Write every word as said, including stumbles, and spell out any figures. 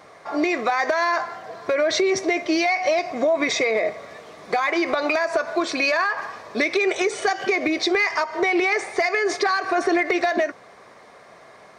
अपनी वादा फरोशी इसने की है, एक वो विषय है, गाड़ी बंगला सब कुछ लिया, लेकिन इस सब के बीच में अपने लिए सेवन स्टार फैसिलिटी का निर्माण